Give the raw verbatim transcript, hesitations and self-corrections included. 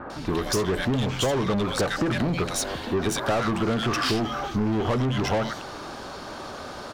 que você ouve aqui no solo da música Perguntas, executado durante o show no Hollywood Rock